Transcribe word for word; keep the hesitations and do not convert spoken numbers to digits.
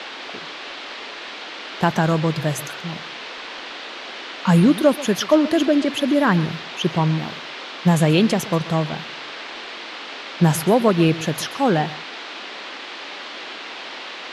Tata robot westchnął. A jutro w przedszkolu też będzie przebieranie, przypomniał. Na zajęcia sportowe. Na słowo jej przedszkole